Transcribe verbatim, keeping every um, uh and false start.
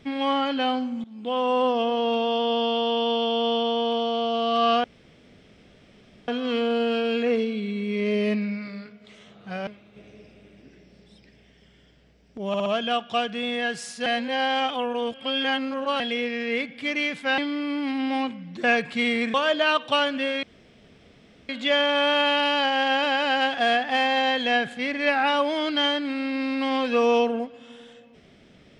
ولا الضالين. ولقد يسرنا رسلا للذكر فمن مدكر ولقد جاء آل فرعون النذر